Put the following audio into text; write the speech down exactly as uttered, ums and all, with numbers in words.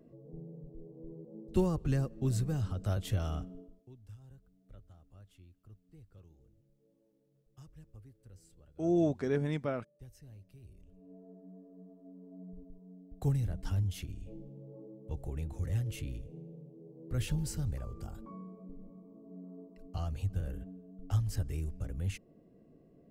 तो आपल्या उजव्या हाताच्या उद्धारक प्रतापाची कृत्ये करून आपल्या पवित्र स्वर्गात ओ ¿querés venir para त्याचे ऐकेल. कोणी रथांची व कोणी घोड्यांची प्रशंसा मिरवतात. आम्ही तर आमचा देव परमेश्वर